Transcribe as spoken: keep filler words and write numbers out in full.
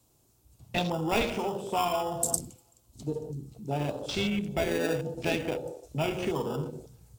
And when Rachel saw that, that she bare Jacob no children,